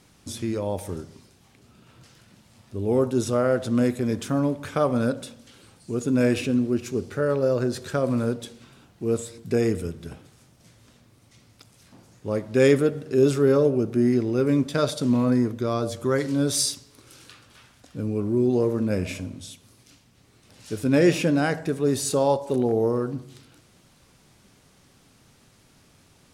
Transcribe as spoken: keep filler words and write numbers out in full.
He offered. The Lord desired to make an eternal covenant with a nation which would parallel his covenant with David. Like David, Israel would be a living testimony of God's greatness and would rule over nations. If the nation actively sought the Lord,